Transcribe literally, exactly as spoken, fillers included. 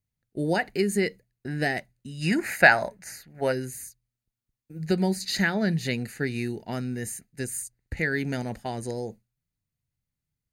what is it that you felt was the most challenging for you on this this perimenopausal